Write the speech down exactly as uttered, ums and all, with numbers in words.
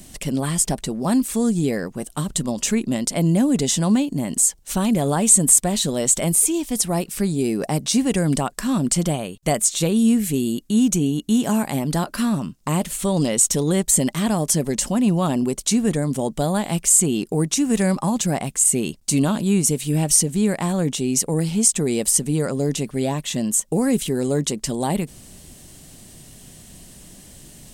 can last up to one full year with optimal treatment and no additional maintenance. Find a licensed specialist and see if it's right for you at Juvederm dot com today. That's J U V E D E R M dot com. Add fullness to lips in adults over twenty-one with Juvederm Volbella X C or Juvederm Ultra X C. Do not use if you have severe allergies or a history of severe allergic reactions, or if you're allergic to lidocaine.